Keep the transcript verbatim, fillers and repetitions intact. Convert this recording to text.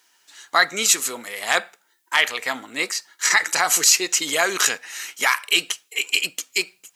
waar ik niet zoveel mee heb, eigenlijk helemaal niks, ga ik daarvoor zitten juichen. Ja, ik, ik, ik,